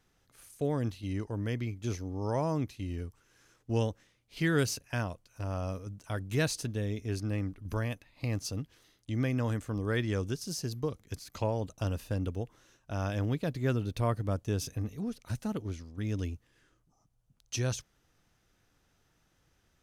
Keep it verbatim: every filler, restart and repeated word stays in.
foreign to you or maybe just wrong to you, well, hear us out. Uh, our guest today is named Brant Hansen. You may know him from the radio. This is his book. It's called Unoffendable. Uh, and we got together to talk about this, and it was I thought it was really just